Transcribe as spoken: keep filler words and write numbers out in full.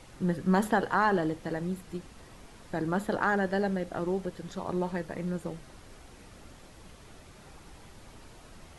م- مثل اعلى للتلاميذ دي. فالمثل الاعلى ده لما يبقى روبوت ان شاء الله هيبقى ايه النظام؟